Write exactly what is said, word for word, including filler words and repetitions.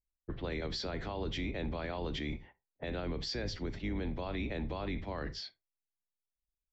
play of psychology and biology, and I'm obsessed with human body and body parts.